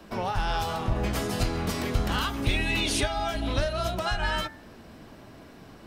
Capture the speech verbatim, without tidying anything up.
Wow. I'm pretty short and little, but I'm